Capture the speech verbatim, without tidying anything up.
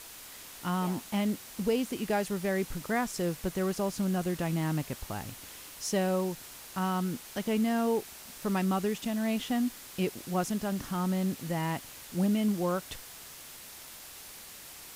Um, yeah. And ways that you guys were very progressive, but there was also another dynamic at play. So, um, like I know for my mother's generation, it wasn't uncommon that women worked